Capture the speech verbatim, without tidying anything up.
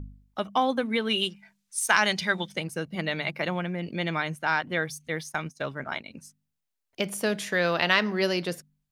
of all the really sad and terrible things of the pandemic, I don't want to min- minimize that. There's there's some silver linings. It's so true. And I'm really just